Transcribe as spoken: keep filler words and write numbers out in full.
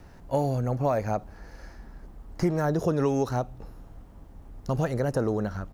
โอ้น้องพลอยครับทีมงานทุกคนรู้ครับน้องพลอยเองก็น่าจะรู้นะครับ